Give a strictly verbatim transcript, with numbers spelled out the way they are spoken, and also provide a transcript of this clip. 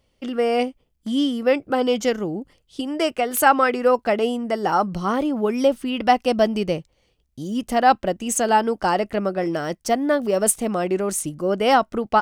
ಇಲ್ವೇ, ಈ ಈವೆಂಟ್ ಮ್ಯಾನೇಜರ್ರು ಹಿಂದೆ ಕೆಲ್ಸ ಮಾಡಿರೋ ಕಡೆಯಿಂದೆಲ್ಲ ಭಾರಿ ಒಳ್ಳೆ ಫೀಡ್‌ಬ್ಯಾಕೇ ಬಂದಿದೆ. ಈ ಥರ ಪ್ರತಿ ಸಲನೂ ಕಾರ್ಯಕ್ರಮಗಳ್ನ ಚೆನ್ನಾಗ್ ವ್ಯವಸ್ಥೆ ಮಾಡಿರೋರು ಸಿಗೋದೇ ಅಪ್ರೂಪ.